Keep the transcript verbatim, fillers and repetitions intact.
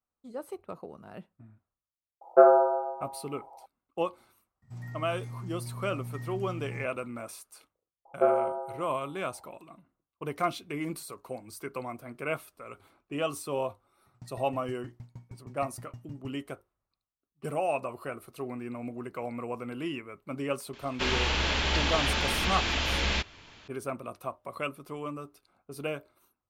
nya situationer. Mm. Absolut. Och ja, men just självförtroende är den mest eh, rörliga skalan. Och det, kanske, det är inte så konstigt om man tänker efter. Dels så, så har man ju liksom ganska olika grad av självförtroende inom olika områden i livet. Men dels så kan det ju gå ganska snabbt till exempel att tappa självförtroendet. Alltså det,